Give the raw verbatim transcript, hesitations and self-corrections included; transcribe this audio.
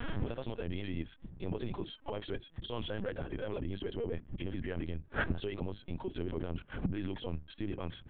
But that small time begin leave in body in coat, wipe sweat, sun shine brighter, the time will begin sweat well well, he no fit bear am again. Na so he comot in coat to away for ground, blaze look sun, still dey pants,